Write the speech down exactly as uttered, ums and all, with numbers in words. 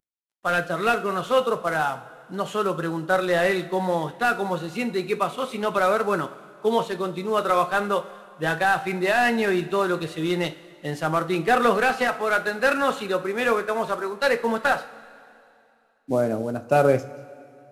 para charlar con nosotros, para no solo preguntarle a él cómo está, cómo se siente y qué pasó, sino para ver, bueno, cómo se continúa trabajando de acá a fin de año y todo lo que se viene en San Martín. Carlos, gracias por atendernos y lo primero que te vamos a preguntar es ¿cómo estás? Bueno, buenas tardes.